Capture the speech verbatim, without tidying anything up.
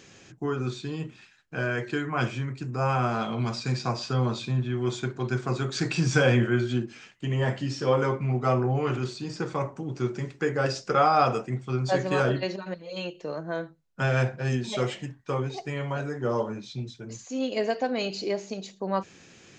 coisa assim, é, que eu imagino que dá uma sensação assim de você poder fazer o que você quiser, em vez de que nem aqui você olha um lugar longe assim, você fala, puta, eu tenho que pegar a estrada, tenho que fazer não sei o Fazer que, um aí planejamento. Aham. é, é isso, eu acho que talvez tenha mais legal isso, não sei. Sim, exatamente. E assim, tipo, uma